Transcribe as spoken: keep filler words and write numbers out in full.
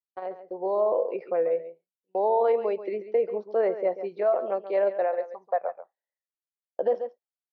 Ah, estuvo, híjole, muy, muy triste y justo decía así, yo no quiero otra vez un perro. Des-